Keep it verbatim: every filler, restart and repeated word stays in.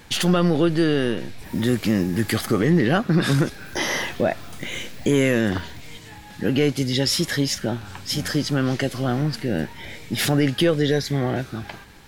Je tombe amoureux de, de, de Kurt Cobain déjà. Ouais. Et euh, le gars était déjà si triste, quoi. Si triste, même en quatre-vingt-onze, qu'il fendait le cœur déjà à ce moment-là, quoi.